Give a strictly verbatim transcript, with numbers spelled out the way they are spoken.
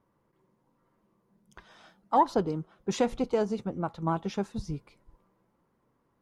Außerdem beschäftigte er sich mit mathematischer Physik.